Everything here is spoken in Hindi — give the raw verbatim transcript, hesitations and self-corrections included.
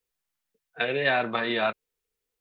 अरे यार भाई यार